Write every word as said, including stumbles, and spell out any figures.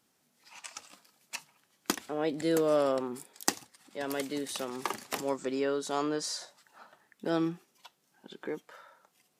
I might do, um, yeah, I might do some more videos on this gun as a grip.